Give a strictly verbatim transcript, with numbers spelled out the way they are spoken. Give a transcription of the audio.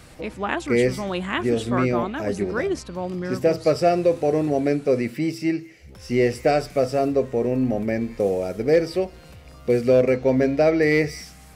If Lazarus que es, was only half Dios as far mío, gone, that was the greatest of all the miracles. Si estás pasando por un momento difícil, si estás pasando por un momento adverso, pues lo recomendable es